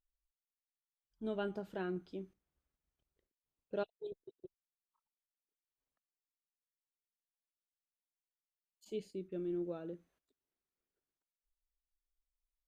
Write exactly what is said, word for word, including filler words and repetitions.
novanta franchi. Però sì, sì, più o meno uguale.